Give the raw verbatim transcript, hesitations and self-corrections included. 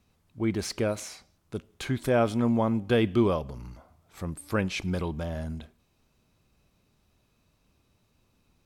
we discuss the two thousand one debut album from French metal band